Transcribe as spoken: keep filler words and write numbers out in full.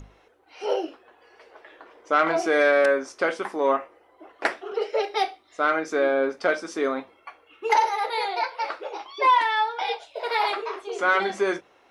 Simon says, touch the floor. Simon says, touch the ceiling. No, I can't. Simon says,